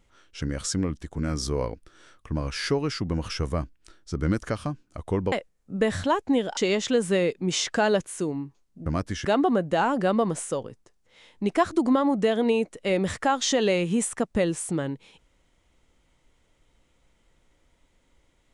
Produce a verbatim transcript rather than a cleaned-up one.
שמייחסים לו לתיקוני הזוהר. כלומר, השורש הוא במחשבה. זה באמת ככה? הכל בר... בהחלט נראה שיש לזה משקל עצום. ש... גם במדע, גם במסורת. ניקח דוגמה מודרנית, מחקר של היסקה פלסמן.